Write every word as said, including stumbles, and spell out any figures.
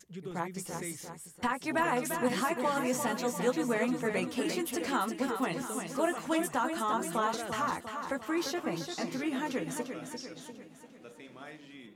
Practice. Pack your bags with high-quality essentials you'll be wearing for vacations to come with Quince. Go to quince.com slash pack for free shipping and three hundred.